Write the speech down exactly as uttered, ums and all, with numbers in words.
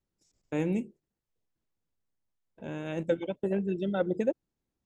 فاهمني؟ آه، انت جربت تنزل جيم قبل كده؟